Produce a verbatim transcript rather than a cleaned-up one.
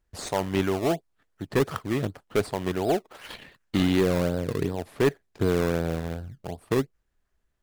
cent mille euros, peut-être, oui, à peu près cent mille euros. Et, euh, et en fait, euh, en fait,